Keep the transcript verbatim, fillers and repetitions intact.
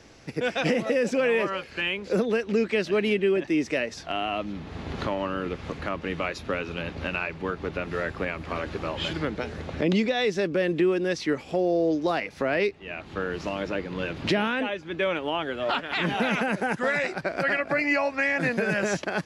It is what it is. Of things. Lucas, what do you do with these guys? Um, co-owner, the company vice president, and I work with them directly on product development. Should have been better. And you guys have been doing this your whole life, right? Yeah, for as long as I can live. John? This guy's been doing it longer, though. Great. They're going to bring the old man into this.